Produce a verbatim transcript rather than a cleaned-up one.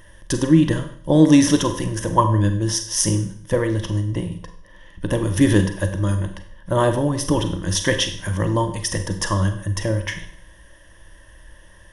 To the reader, all these little things that one remembers seem very little indeed, but they were vivid at the moment, and I have always thought of them as stretching over a long extent of time and territory.